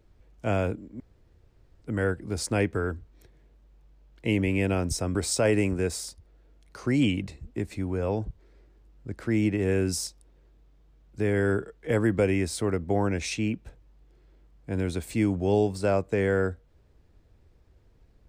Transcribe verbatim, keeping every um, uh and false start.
uh, America, the sniper aiming in on some, reciting this creed, if you will. The creed is there, everybody is sort of born a sheep, and there's a few wolves out there,